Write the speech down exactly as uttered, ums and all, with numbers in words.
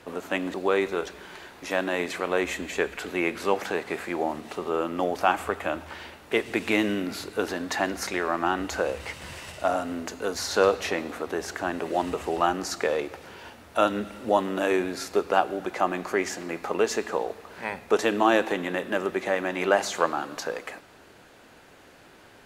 The things, the way that Genet's relationship to the exotic, if you want, to the North African, it begins as intensely romantic and as searching for this kind of wonderful landscape. And one knows that that will become increasingly political. Mm. But in my opinion, it never became any less romantic.